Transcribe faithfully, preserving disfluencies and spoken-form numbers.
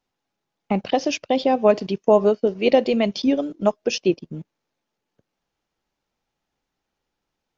Ein Pressesprecher wollte die Vorwürfe weder dementieren noch bestätigen.